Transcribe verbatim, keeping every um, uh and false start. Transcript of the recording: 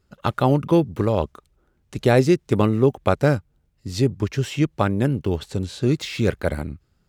Account گوٚو block تکیاز تمن لوٚگ پتہ ز بہٕ چھس یہ پننین دوستن سۭتۍ شیئر کران۔